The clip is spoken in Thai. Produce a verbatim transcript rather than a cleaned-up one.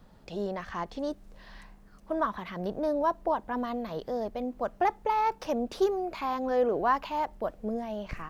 ทีนะคะที่นี่คุณหมอขอถามนิดนึงว่าปวดประมาณไหนเอ่ยเป็นปวดแป๊บๆเข็มทิ่มแทงเลยหรือว่าแค่ปวดเมื่อยคะ